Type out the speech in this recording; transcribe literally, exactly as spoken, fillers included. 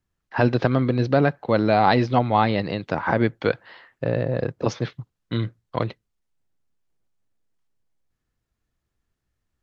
هل ده تمام بالنسبة لك ولا عايز نوع معين انت حابب؟ آه، تصنيف. امم قولي.